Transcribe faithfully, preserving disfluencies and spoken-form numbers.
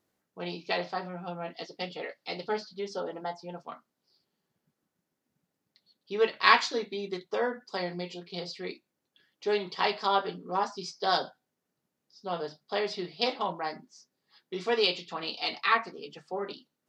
when he got his five hundred home run as a pinch hitter, and the first to do so in a Mets uniform. He would actually be the third player in Major League history, joining Ty Cobb and Rossi Stubbs, some of those players who hit home runs before the age of twenty and after the age of forty.